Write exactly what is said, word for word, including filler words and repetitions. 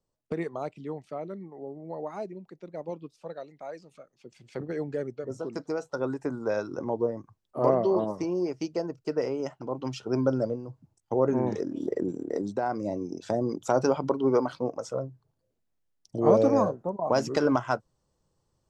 فارق معاك اليوم فعلا، وعادي ممكن ترجع برضو تتفرج على اللي انت عايزه، فبيبقى يوم جامد بقى. بالظبط، بتبقى استغليت الموضوعين. برضو آه آه. في في جانب كده ايه احنا برضو مش واخدين بالنا منه، حوار الدعم يعني، فاهم؟ ساعات الواحد برضو بيبقى مخنوق مثلا و... اه طبعا طبعا وعايز يتكلم مع حد،